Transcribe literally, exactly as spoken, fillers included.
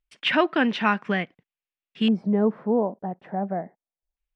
choke on chocolate. He's no fool, that Trevor.